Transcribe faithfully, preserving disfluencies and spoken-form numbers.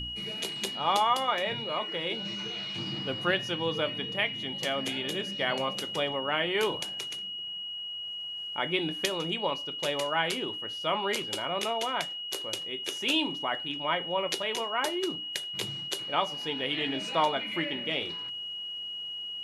Oh, and okay. The principles of detection tell me that this guy wants to play with Ryu. I get the feeling he wants to play with Ryu for some reason. I don't know why, but it seems like he might want to play with Ryu. It also seemed that he didn't install that freaking game.